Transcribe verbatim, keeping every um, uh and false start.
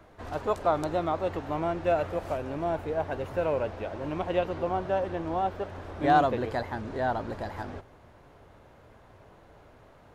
اتوقع ما دام اعطيته الضمان ده اتوقع انه ما في احد اشترى ورجع، لانه ما حد يعطي الضمان ده الا انه واثق. يا رب لك الحمد، يا رب لك الحمد.